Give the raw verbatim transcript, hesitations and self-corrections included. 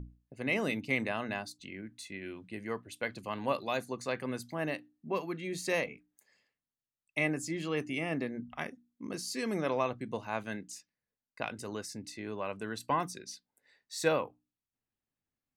If an alien came down and asked you to give your perspective on what life looks like on this planet, what would you say? And it's usually at the end, and I'm assuming that a lot of people haven't gotten to listen to a lot of the responses. So,